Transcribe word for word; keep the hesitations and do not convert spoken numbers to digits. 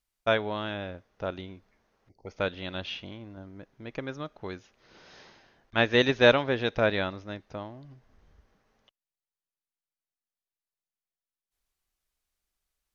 Taiwan é, tá ali encostadinha na China, me- meio que a mesma coisa. Mas eles eram vegetarianos, né? Então.